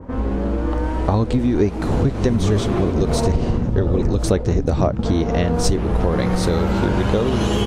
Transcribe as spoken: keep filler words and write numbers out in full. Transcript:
I'll give you a quick demonstration of what it looks to, or what it looks like to hit the hotkey and save recording. So here we go.